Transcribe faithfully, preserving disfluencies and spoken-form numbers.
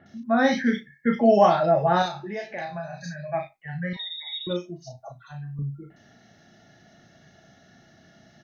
ไม่คือคือกูอ่ะแบบว่าเรียกแก๊ปมาแล้วใช่ไหมแล้วแบบแก๊ปไม่เลิกกูของสำคัญนะมึงคือ